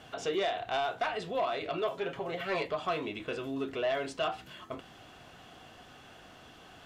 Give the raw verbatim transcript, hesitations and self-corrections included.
So yeah, uh, that is why I'm not going to probably hang it behind me because of all the glare and stuff. I'm